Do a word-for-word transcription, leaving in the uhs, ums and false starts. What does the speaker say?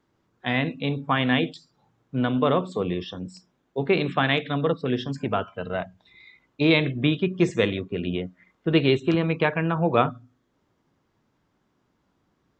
An infinite number of solutions. Okay, infinite number of solutions की बात कर रहा है ए एंड बी की किस वैल्यू के लिए। तो देखिए इसके लिए हमें क्या करना होगा,